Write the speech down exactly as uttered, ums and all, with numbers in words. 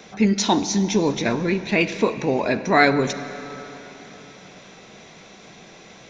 in Thompson, Georgia, where he played football at Briarwood